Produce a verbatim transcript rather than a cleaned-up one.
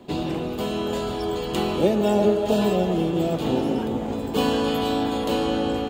É Naruto na minha boca.